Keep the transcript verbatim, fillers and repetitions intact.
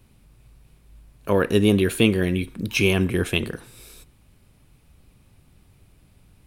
or at the end of your finger and you jammed your finger.